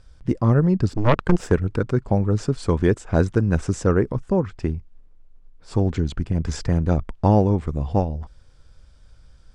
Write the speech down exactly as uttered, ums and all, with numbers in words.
The Army does not consider that the Congress of Soviets has the necessary authority. Soldiers began to stand up all over the hall.